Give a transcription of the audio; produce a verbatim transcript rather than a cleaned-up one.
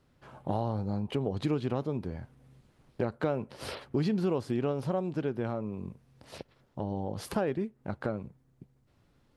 아, 난 좀 어지러지하던데. 약간 의심스러웠어. 이런 사람들에 대한 어, 스타일이 약간